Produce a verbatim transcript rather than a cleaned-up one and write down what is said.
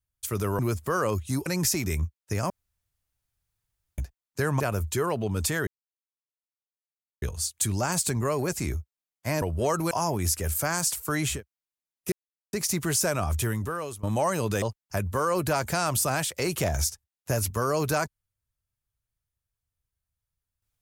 For the with Burrow U seating, they all they're made out of durable materials to last and grow with you. And Award will always get fast, free shipping. Get sixty percent off during Burrow's Memorial Day at burrow.com slash ACAST. That's burrow dot com.